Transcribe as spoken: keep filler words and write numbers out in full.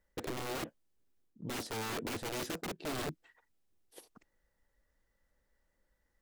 va a ser, va a ser esa porque